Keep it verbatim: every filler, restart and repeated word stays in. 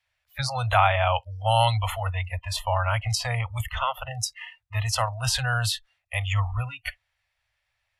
fizzle and die out long before they get this far. And I can say with confidence that it's our listeners and your really